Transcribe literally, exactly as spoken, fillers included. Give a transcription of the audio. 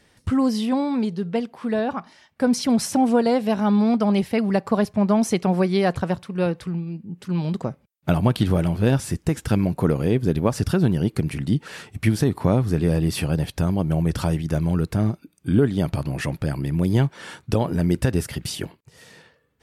explosion, mais de belles couleurs, comme si on s'envolait vers un monde, en effet, où la correspondance est envoyée à travers tout le, tout le, tout le monde, quoi. Alors moi qui le vois à l'envers, c'est extrêmement coloré, vous allez voir, c'est très onirique comme tu le dis. Et puis vous savez quoi, vous allez aller sur N F Timbre, mais on mettra évidemment le, teint, le lien, pardon, j'en perds mes moyens, dans la métadescription.